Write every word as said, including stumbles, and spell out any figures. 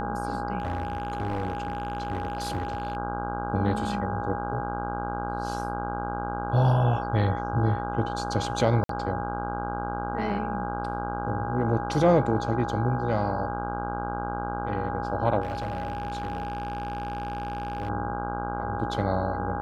있을 때 근무를 좀 재미를 봤습니다. 혼내주시기는 그렇고 아, 네, 근데 그래도 진짜 쉽지 않은 것 같아요. 네. 네, 이게 뭐 투자는 또 자기 전문 분야에서 하라고 하잖아요. 그치, 뭐 반도체나